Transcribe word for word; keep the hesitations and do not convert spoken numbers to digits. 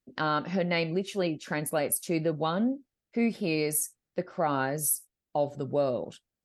Um, her name literally translates to the one who hears the cries of the world.